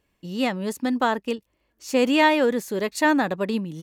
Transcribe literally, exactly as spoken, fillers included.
ഈ അമ്യൂസ്മെന്റ് പാർക്കിൽ ശരിയായ ഒരു സുരക്ഷാ നടപടിയും ഇല്ല.